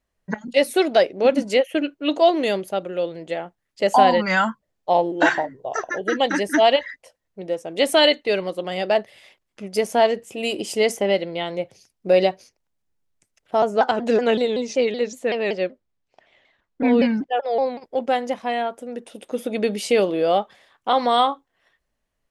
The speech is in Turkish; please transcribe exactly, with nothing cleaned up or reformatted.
Cesur da. Bu arada cesurluk olmuyor mu sabırlı olunca? Cesaret. Olmuyor. Allah Allah. O zaman cesaret mi desem? Cesaret diyorum o zaman ya. Ben cesaretli işleri severim yani. Böyle fazla adrenalinli şeyleri severim. Hı O hı. yüzden o, o bence hayatın bir tutkusu gibi bir şey oluyor. Ama